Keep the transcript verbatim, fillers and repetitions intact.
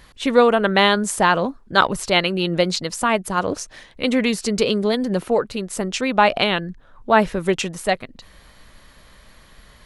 She rode on a man's saddle, notwithstanding the invention of side saddles, introduced into England in the fourteenth century by Anne, wife of Richard the Second.